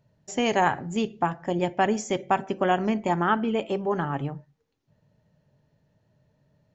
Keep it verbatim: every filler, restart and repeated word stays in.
sera Zipak gli apparisse particolarmente amabile e bonario.